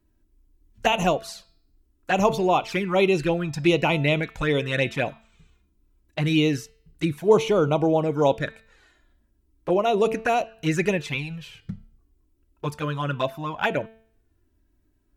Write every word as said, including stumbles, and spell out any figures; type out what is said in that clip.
That helps. That helps a lot. Shane Wright is going to be a dynamic player in the N H L. And he is the for sure number one overall pick. But when I look at that, is it going to change what's going on in Buffalo? I don't.